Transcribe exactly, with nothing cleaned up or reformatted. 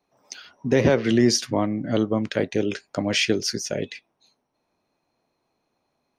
They have released one album titled "Commercial Suicide".